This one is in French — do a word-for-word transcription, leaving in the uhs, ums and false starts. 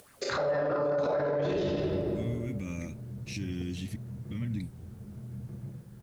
Tu travailles en musique ? Oui, oui, bah, j'ai fait pas mal de